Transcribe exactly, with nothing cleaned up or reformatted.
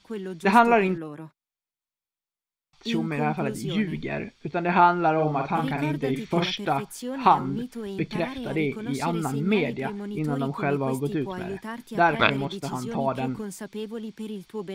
quello giusto per loro. Med det här fallet ljuger, utan det handlar om att han kan inte i första hand bekräfta det i annan media innan de själva har gått ut med det. Därför måste han ta den